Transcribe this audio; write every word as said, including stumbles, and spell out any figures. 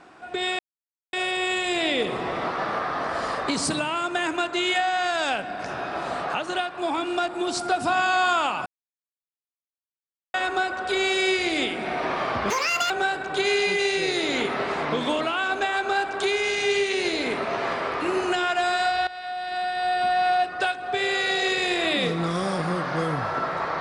इस्लाम अहमदियत, हजरत मोहम्मद मुस्तफ़ा अहमद की, अहमद की, गुलाम अहमद की, नारे तकबीर।